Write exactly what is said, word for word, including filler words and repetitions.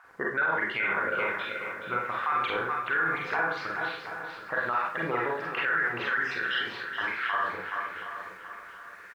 It now became evident that the hunter, during his absence, had not been able to carry his researches any farther.